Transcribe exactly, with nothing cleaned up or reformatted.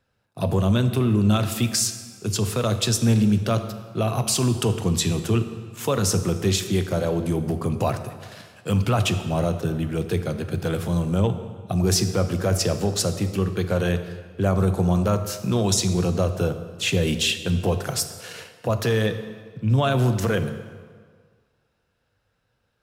Abonamentul lunar fix îți oferă acces nelimitat la absolut tot conținutul, fără să plătești fiecare audiobook în parte. Îmi place cum arată biblioteca de pe telefonul meu. Am găsit pe aplicația Voxa titluri pe care le-am recomandat nu o singură dată și aici, în podcast. Poate nu ai avut vreme,